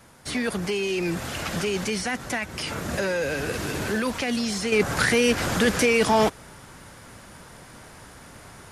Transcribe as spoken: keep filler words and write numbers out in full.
Sur des, des, des attaques euh, localisées près de Téhéran.